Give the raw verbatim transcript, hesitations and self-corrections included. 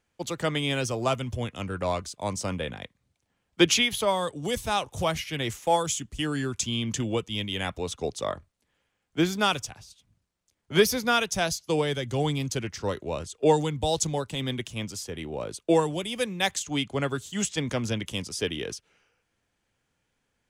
Colts are coming in as eleven-point underdogs on Sunday night. The Chiefs are, without question, a far superior team to what the Indianapolis Colts are. This is not a test. This is not a test the way that going into Detroit was, or when Baltimore came into Kansas City was, or what even next week whenever Houston comes into Kansas City is.